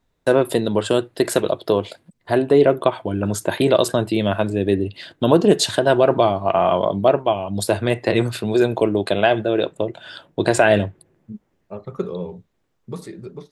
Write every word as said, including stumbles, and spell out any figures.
سبب في ان برشلونه تكسب الابطال. هل ده يرجح ولا مستحيل اصلا تيجي مع حد زي بدري؟ ما مودريتش خدها باربع باربع مساهمات تقريبا في الموسم كله، وكان لاعب دوري ابطال وكاس عالم. اعتقد اه. بص بص